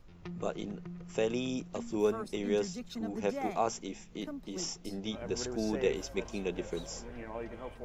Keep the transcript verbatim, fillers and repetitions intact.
but in fairly affluent areas, you have to ask if it is indeed the school that is making the difference.